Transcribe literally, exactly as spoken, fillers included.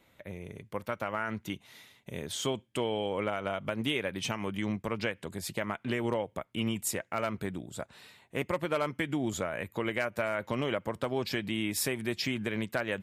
è portata avanti eh, sotto la, la bandiera, diciamo, di un progetto che si chiama L'Europa inizia a Lampedusa. E proprio da Lampedusa è collegata con noi la portavoce di Save the Children Italia,